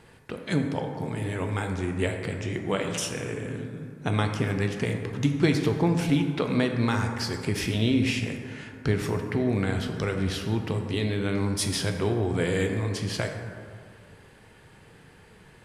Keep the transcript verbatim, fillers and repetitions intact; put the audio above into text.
È un po' come nei romanzi di H G Wells, La macchina del tempo. Di questo conflitto Mad Max, che finisce, per fortuna sopravvissuto, viene da non si sa dove, non si sa